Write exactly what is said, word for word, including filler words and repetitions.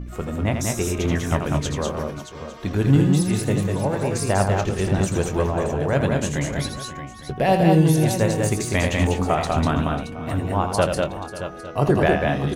for the next stage in your company's growth. The good news is that you've already established a business with reliable revenue streams. The bad news is that this expansion will cost you money, and lots of it. Other bad news